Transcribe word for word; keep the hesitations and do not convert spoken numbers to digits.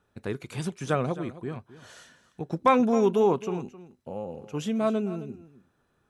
이렇게 계속 주장을 하고 있고요. 뭐 국방부도 좀 어, 조심하는